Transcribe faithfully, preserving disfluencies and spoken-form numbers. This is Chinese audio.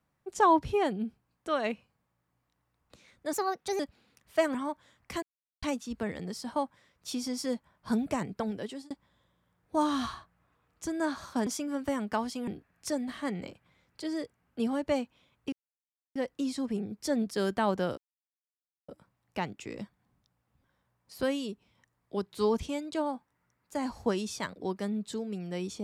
照片，对，那时候就是非常，然后看太极本人的时候，其实是很感动的，就是哇，真的很兴奋，非常高兴，很震撼呢。就是你会被一个艺术品震慑到的感觉。所以我昨天就在回想我跟朱明的一些